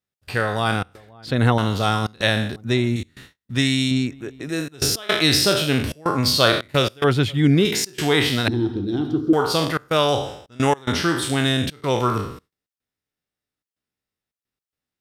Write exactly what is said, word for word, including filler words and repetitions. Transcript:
Carolina, Saint Helens Island, and the, the the the site is such an important site because there was this unique situation that happened after Fort Sumter fell. The Northern troops went in, took over the